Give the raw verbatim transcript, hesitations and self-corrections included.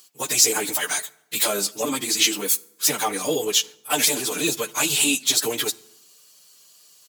what they say and how you can fire back. Because one of my biggest issues with stand-up comedy as a whole, which I understand it is what it is, but I hate just going to a